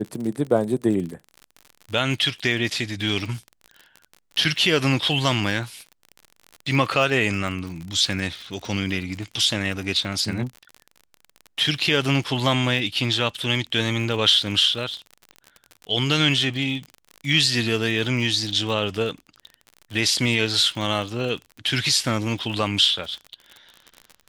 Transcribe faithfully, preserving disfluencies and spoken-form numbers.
devleti miydi? Bence değildi. Ben Türk devletiydi diyorum. Türkiye adını kullanmaya bir makale yayınlandı bu sene o konuyla ilgili. Bu sene ya da geçen sene. Hı hı. Türkiye adını kullanmaya ikinci. Abdülhamit döneminde başlamışlar. Ondan önce bir yüz yıl ya da yarım yüzyıl civarında resmi yazışmalarda Türkistan adını kullanmışlar.